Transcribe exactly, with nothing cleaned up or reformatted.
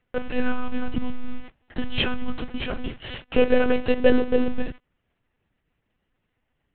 tredici anni, quattordici anni, che è veramente bello bello bello.